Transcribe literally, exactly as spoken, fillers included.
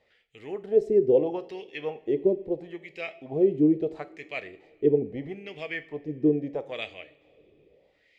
Road রেসে দলগত এবং একক প্রতিযোগিতা উভয়ই জড়িত থাকতে পারে এবং বিভিন্নভাবে প্রতিদ্বন্দ্বিতা করা হয়।